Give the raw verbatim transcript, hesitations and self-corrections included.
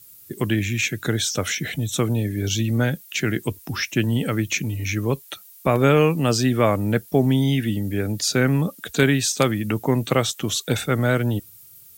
od Ježíše Krista všichni, co v něj věříme, čili odpuštění a věčný život, Pavel nazývá nepomíjivým věncem, který staví do kontrastu s efemérní